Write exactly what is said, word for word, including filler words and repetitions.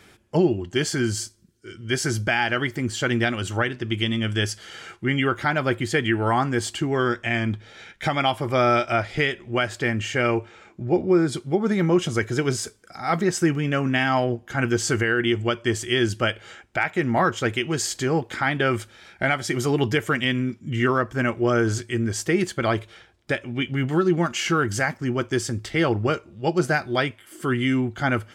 oh, this is this is bad. Everything's shutting down. It was right at the beginning of this, when you were kind of, like you said, you were on this tour and coming off of a, a hit West End show. What was what were the emotions like? Because it was, obviously we know now kind of the severity of what this is, but back in March, like it was still kind of, and obviously it was a little different in Europe than it was in the States, but like that we, we really weren't sure exactly what this entailed. What what was that like for you, kind of